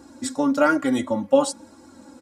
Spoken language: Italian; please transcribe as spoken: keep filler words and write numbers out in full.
riscontra anche nei composti